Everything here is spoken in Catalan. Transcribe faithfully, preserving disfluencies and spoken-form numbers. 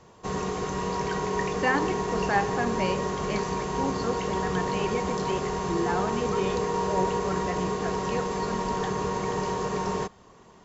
S'han d'exposar també els recursos en la matèria que té la O N G o organització sol·licitante.